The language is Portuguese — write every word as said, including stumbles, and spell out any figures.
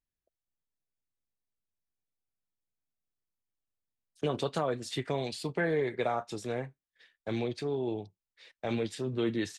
Não, total, eles ficam super gratos, né. É muito é muito doido isso.